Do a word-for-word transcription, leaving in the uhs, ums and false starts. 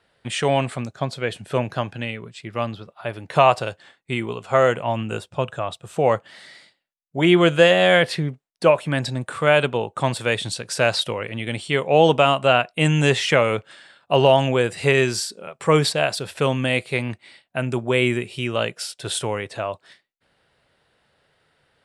Sean from the Conservation Film Company, which he runs with Ivan Carter, who you will have heard on this podcast before. We were there to document an incredible conservation success story, and you're going to hear all about that in this show, along with his uh, process of filmmaking and the way that he likes to storytell.